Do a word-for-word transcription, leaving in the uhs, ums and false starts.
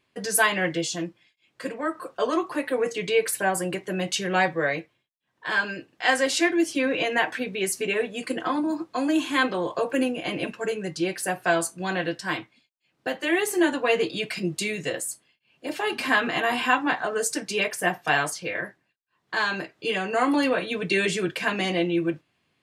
the Designer Edition, could work a little quicker with your D X files and get them into your library. Um, as I shared with you in that previous video, you can only handle opening and importing the D X F files one at a time. But there is another way that you can do this. If I come and I have my, a list of D X F files here, um, you know, normally what you would do is you would come in and you would